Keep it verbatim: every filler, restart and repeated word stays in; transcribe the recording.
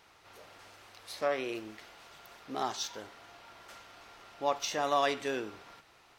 saying, Master, what shall I do?